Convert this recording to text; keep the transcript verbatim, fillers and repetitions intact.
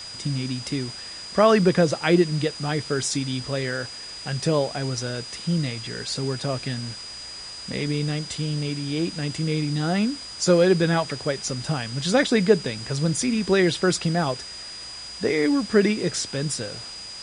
nineteen eighty-two. Probably because I didn't get my first C D player until I was a teenager. So we're talking maybe nineteen eighty-eight, nineteen eighty-nine. So it had been out for quite some time, which is actually a good thing, because when C D players first came out, they were pretty expensive.